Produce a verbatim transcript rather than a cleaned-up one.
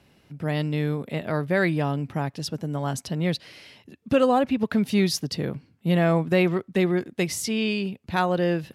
brand new or very young practice within the last ten years. But a lot of people confuse the two. You know, they they they see palliative